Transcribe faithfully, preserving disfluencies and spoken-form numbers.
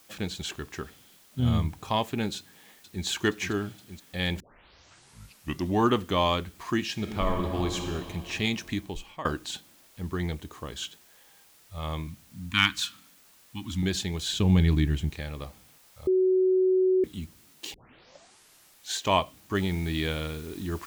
confidence in Scripture. Mm. Um, confidence in Scripture, and that the Word of God, preached in the power of the Holy Spirit, can change people's hearts and bring them to Christ. Um, that's what was missing with so many leaders in Canada. Uh, you can't stop bringing the uh, your